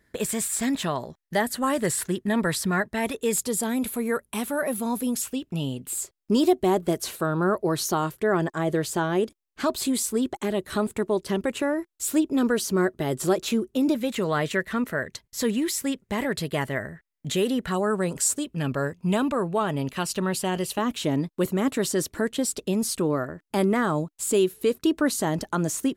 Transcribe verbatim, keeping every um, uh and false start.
is essential. That's why the Sleep Number Smart Bed is designed for your ever-evolving sleep needs. Need a bed that's firmer or softer on either side? Helps you sleep at a comfortable temperature? Sleep Number Smart Beds let you individualize your comfort, so you sleep better together. J D Power ranks Sleep Number number one in customer satisfaction with mattresses purchased in-store. And now, save fifty percent on the Sleep